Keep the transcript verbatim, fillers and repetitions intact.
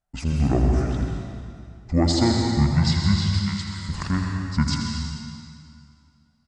de la refuser. Toi seul peux décider si tu expliquerais cette idée.